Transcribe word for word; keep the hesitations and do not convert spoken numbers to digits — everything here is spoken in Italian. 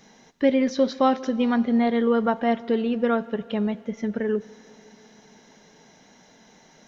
Per il suo sforzo di mantenere il web aperto e libero e perché mette sempre lu